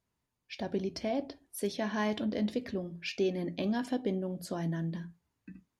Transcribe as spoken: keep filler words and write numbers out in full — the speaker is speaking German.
Stabilität, Sicherheit und Entwicklung stehen in enger Verbindung zueinander.